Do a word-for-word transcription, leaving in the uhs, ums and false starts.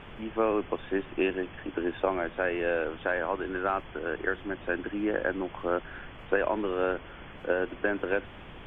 Ivo, bassist, Erik, gitarist, zanger. Zij, uh, zij hadden inderdaad uh, eerst met zijn drieën en nog uh, twee andere uh, de band de Red